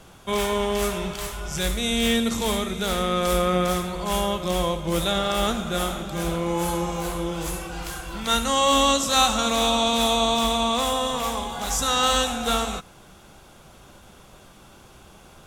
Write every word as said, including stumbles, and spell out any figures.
زمین خوردم آقا بلندم کن، من و زهرا پسندم